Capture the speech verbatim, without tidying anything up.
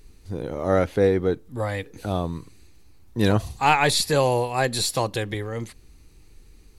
R F A, but right. Um, you know, I, I still, I just thought there'd be room. For